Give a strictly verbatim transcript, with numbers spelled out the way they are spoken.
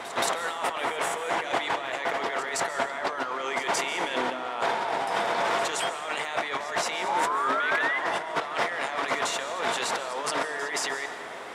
So starting off on a good foot, got beat by a heck of a good race car driver and a really good team, and uh, just proud and happy of our team for making the haul down here and having a good show. It just uh, wasn't very racy race.